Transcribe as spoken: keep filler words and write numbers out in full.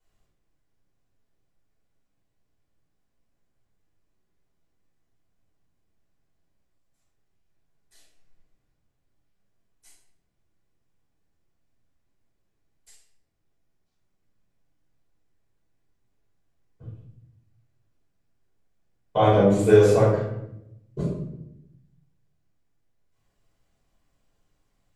Aynen bizde yasak.